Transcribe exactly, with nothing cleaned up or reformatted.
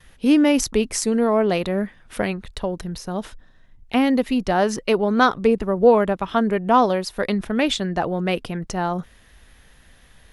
He may speak sooner or later, Frank told himself, and if he does, it will not be the reward of a hundred dollars for information that will make him tell.